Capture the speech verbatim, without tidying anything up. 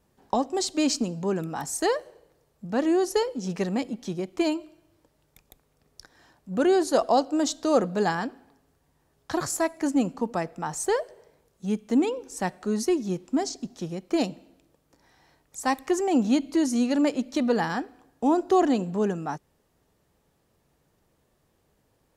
oltmish besh ning bo'linmasi bir yuz yigirma ikki ga teng. bir yuz oltmish to'rt bilan qirq sakkiz ning ko'paytmasi yetti ming sakkiz yuz yetmish ikki ga teng. sakkiz ming yetti yuz yigirma ikki bilan o'n to'rt ning bo'linmasi